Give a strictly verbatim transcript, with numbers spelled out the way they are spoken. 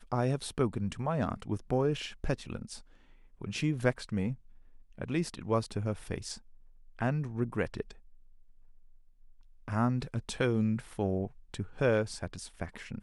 I have spoken to my aunt with boyish petulance. When she vexed me, at least it was to her face, and regretted, and atoned for to her satisfaction.